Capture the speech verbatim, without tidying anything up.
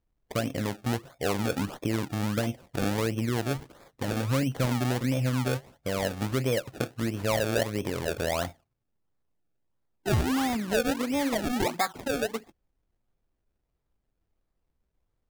Ben emekli olma isteğinden onlara geliyoruz. Yani hem kendilerine hem de e, bize de çok büyük yararlar veriyorlar yani. Aman böyle bilemedim ya, bak söyledik.